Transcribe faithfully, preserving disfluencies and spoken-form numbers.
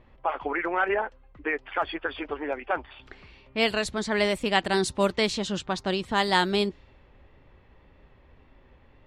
para cubrir un área de casi trescientos mil habitantes. El responsable de Ciga Transporte, Xesús Pastoriza, lamenta